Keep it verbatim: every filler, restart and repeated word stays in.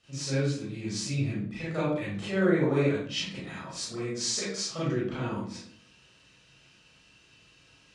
He says that he has seen him pick up and carry away a chicken house weighing six hundred pounds.